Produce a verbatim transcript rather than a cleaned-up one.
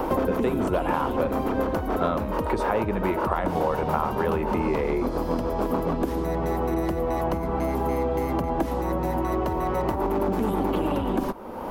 the things that happen. Because um, how are you going to be a crime lord and not really be a...